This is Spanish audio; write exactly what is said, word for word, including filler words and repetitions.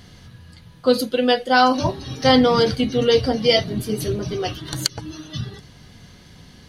Con su primer trabajo ganó el título de candidata en Ciencias Matemáticas.